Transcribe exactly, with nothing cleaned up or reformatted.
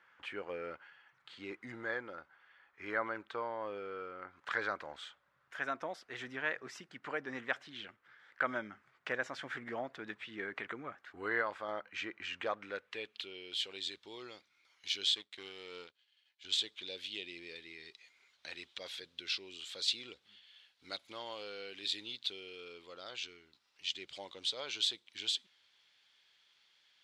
Euh, qui est humaine et en même temps euh, très intense. Très intense, et je dirais aussi qu'il pourrait donner le vertige, quand même. Quelle ascension fulgurante depuis euh, quelques mois. Tout. Oui, enfin, j'ai, je garde la tête euh, sur les épaules. Je sais que, je sais que la vie, elle est, elle est, elle est pas faite de choses faciles. Maintenant, euh, les zéniths, euh, voilà, je, je les prends comme ça. Je sais, je sais